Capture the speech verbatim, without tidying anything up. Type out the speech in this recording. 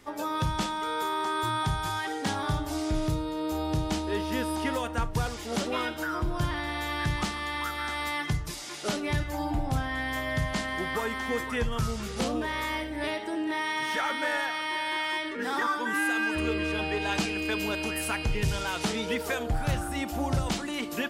E juste qui l'autre apprend pour moi. Ou boycotter l'amour pour jamais. Comme ça, mon Dieu, j'en vais la gueule, fait moi tout ça qui est dans la vie. Il fait me crazy pour l'oubli.